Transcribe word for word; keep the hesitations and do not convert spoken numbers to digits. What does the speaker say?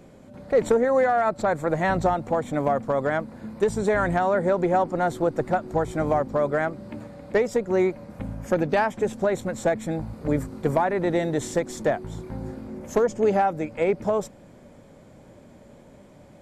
Okay, so here we are outside for the hands-on portion of our program. This is Aaron Heller. He'll be helping us with the cut portion of our program. Basically, for the dash displacement section, we've divided it into six steps. First, we have the A-post